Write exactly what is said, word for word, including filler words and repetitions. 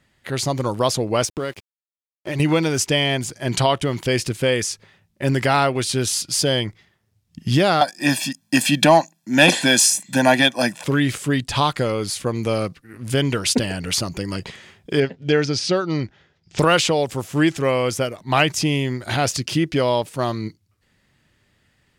or something, or Russell Westbrook. And he went to the stands and talked to him face to face. And the guy was just saying, yeah, if if you don't make this, then I get like three free tacos from the vendor stand or something. Like, if there's a certain threshold for free throws that my team has to keep y'all from